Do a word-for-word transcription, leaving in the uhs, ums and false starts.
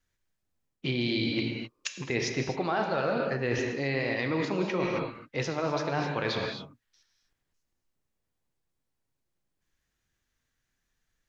Y de este poco más, la verdad. de este, eh, a mí me gusta mucho esas bandas más que nada por eso.